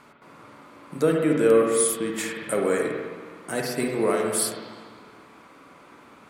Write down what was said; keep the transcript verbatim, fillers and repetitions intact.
Don't you dare switch away. I think rhymes